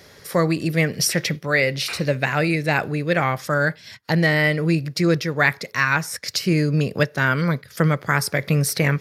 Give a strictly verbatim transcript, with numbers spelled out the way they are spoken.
before we even start to bridge to the value that we would offer. And then we do a direct ask to meet with them, like from a prospecting standpoint.